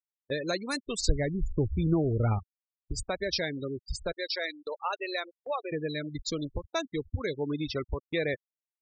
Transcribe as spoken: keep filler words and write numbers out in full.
Eh, la Juventus che hai visto finora ti sta piacendo, non ti sta piacendo? Ha delle, può avere delle ambizioni importanti oppure, come dice il portiere,